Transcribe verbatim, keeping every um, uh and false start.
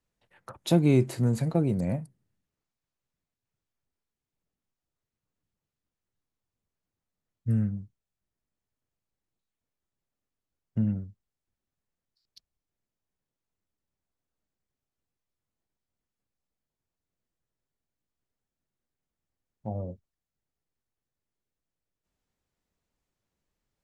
갑자기 드는 생각이네. 음, 음, 어,